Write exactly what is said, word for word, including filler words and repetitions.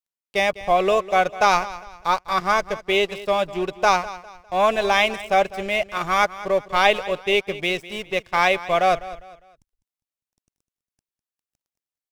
केँ फॉलो करताह आ अहाँक पेज सँ जुड़ताह, ऑनलाइन सर्चमे अहाँक प्रोफाइल ओतेक बेसी देखाय पड़त।